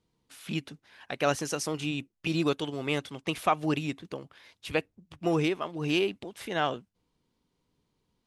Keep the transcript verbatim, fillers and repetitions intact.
Conflito, aquela sensação de perigo a todo momento, não tem favorito. Então, tiver que morrer, vai morrer e ponto final.